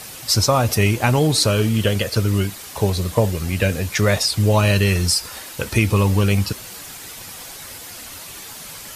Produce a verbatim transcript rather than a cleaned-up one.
society, and also you don't get to the root cause of the problem. You don't address why it is that people are willing to